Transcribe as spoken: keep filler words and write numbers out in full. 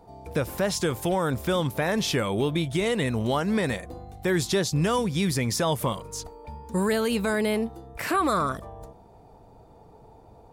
The festive foreign film fan show will begin in one minute. There's just no using cell phones. Really, Vernon? Come on.